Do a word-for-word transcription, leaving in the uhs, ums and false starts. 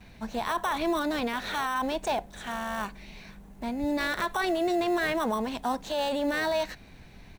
โอเคอ้าปากให้หมอหน่อยนะคะไม่เจ็บค่ะแป๊บนึงนะอ้าก้อยนิดนึงได้ไหมหมอมองไม่เห็นโอเคดีมากเลยค่ะ